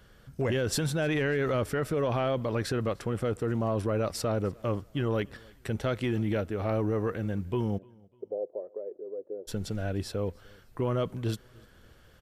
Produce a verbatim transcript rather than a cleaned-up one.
Where? Yeah, the Cincinnati area, uh, Fairfield, Ohio, about like I said, about twenty-five, thirty miles right outside of, of, you know, like Kentucky. Then you got the Ohio River, and then boom, the ballpark right there, right there, Cincinnati. So growing up, just